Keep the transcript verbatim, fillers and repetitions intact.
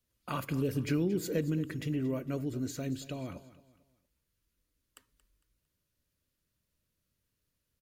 After the death of Jules, Edmund continued to write novels in the same style.